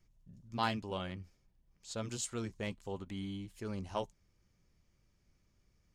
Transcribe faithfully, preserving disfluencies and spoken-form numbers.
mind-blowing. So I'm just really thankful to be feeling healthy.